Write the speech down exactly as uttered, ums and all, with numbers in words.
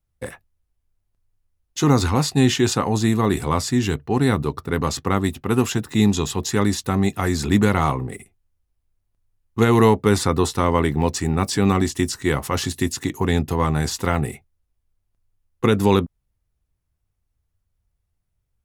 Čoraz hlasnejšie sa ozývali hlasy, že poriadok treba spraviť predovšetkým so socialistami aj s liberálmi. V Európe sa dostávali k moci nacionalisticky a fašisticky orientované strany. Predvolebné